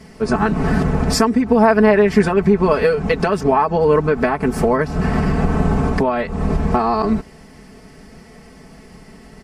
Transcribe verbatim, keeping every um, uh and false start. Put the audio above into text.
was on. Some people haven't had issues. Other people, it, it does wobble a little bit back and forth. But, um...